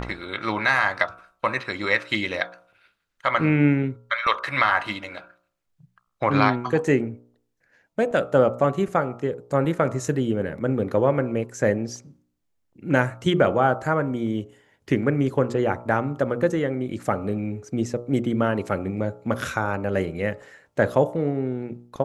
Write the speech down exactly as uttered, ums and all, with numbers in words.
ถือลูน่ากับคนที่ถือ ยู เอส พี เลยอะถ้ามันอืมมันหลุดขึ้นมาทีหนึ่งอะโหดอืมร้ายมากก็จริงไม่แต่แต่แบบตอนที่ฟังเตตอนที่ฟังทฤษฎีมันเนี่ยมันเหมือนกับว่ามัน make sense นะที่แบบว่าถ้ามันมีถึงมันมีคนจะอยากดั้มแต่มันก็จะยังมีอีกฝั่งหนึ่งมี sup- มีดีมานด์อีกฝั่งหนึ่งมามาคานอะไรอย่างเงี้ยแต่เขาคงเขา